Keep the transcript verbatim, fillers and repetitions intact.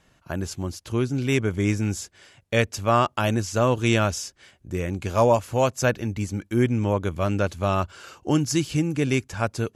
eines monströsen Lebewesens, etwa eines Sauriers, der in grauer Vorzeit in diesem öden Moor gewandert war und sich hingelegt hatte,